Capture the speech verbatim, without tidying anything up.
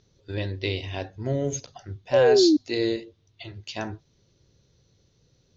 When they had moved on past the encampment,